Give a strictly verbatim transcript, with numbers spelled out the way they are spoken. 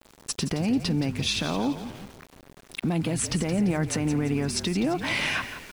today to make a show. My guest today in the Art Zany Radio studio